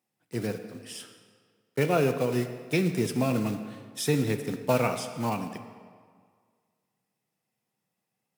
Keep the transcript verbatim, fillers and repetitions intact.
Evertonissa. Pelaaja, joka oli kenties maailman sen hetken paras maalintekijä.